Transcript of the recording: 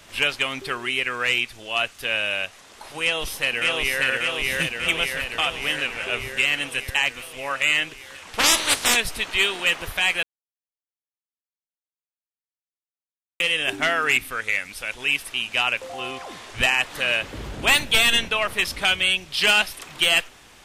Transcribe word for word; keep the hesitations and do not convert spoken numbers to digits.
Just going to reiterate what uh, Quill said earlier. Said earlier. Said earlier. He must have caught wind of, of Ganon's attack beforehand. Probably has to do with the fact that in a hurry for him, so at least he got a clue that uh, when Ganondorf is coming, just get